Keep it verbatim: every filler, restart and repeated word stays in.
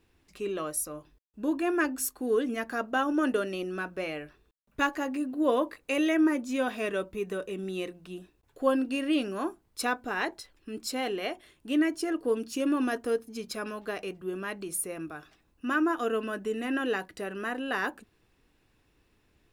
kiloso. Buge mag skul nyaka baw mondo onen maber. Paka gi guok e le ma ji ohero pidho e miergi. Kuon gi ring'o, chapat, mchele gin achiel kuom chiemo ma thoth ji chamoga e dwe ma Disemba. Mama oromo dhi neno laktar mar lak